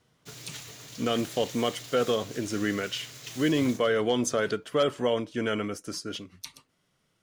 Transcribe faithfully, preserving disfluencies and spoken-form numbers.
Nunn fought much better in the rematch, winning by a one-sided twelve round unanimous decision.